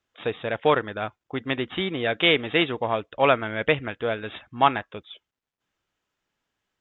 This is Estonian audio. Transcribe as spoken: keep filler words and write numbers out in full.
protsesse reformida, kuid meditsiini ja keemia seisukohalt oleme me pehmelt öeldes mannetud.